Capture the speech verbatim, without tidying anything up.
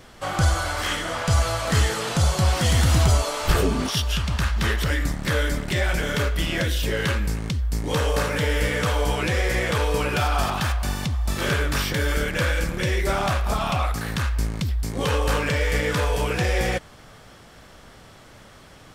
Prost! Wir trinken gerne Bierchen. Ole, ole, ola. Im schönen Megapark. Ole, ole.